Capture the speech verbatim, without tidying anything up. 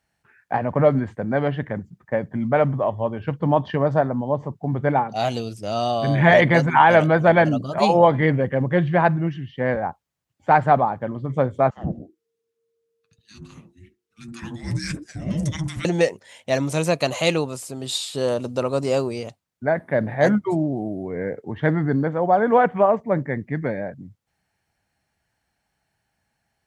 احنا كنا بنستناه يا باشا، كانت كانت البلد بتبقى فاضيه. شفت ماتش مثلا لما مصر تكون بتلعب اهلي وز في اه نهائي كاس للدرجه العالم مثلا، للدرجه دي. هو كده كان ما كانش في حد بيمشي في الشارع. الساعه سبعة كان المسلسل الساعه سبعة. للدرجه دي فيلم يعني المسلسل كان حلو بس مش للدرجه دي قوي يعني. لا كان حلو حد و- وشادد الناس، وبعدين الوقت ده اصلا كان كده يعني.